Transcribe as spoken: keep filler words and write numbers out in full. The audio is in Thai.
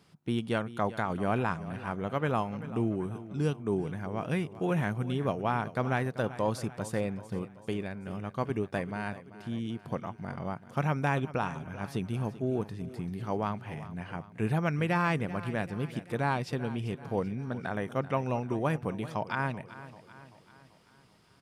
ปีย้อนเก่าๆย้อนหลังนะครับแล้วก็ไปลองดูเลือกดูนะครับว่าเอ้ยผู้บริหารคนนี้บอกว่ากำไรจะเติบโต สิบเปอร์เซ็นต์ สมมุติปีนั้นเนาะแล้วก็ไปดูไตรมาสที่ผลออกมาว่าเขาทำได้หรือเปล่านะครับสิ่งที่เขาพูดสิ่งสิ่งที่เขาวางแผนนะครับหรือถ้ามันไม่ได้เนี่ยบางทีมันอาจจะไม่ผิดก็ได้เช่นมันมีเหตุผลมันอะไรก็ลองลองดูว่าเหตุผลที่เขาอ้างเนี่ย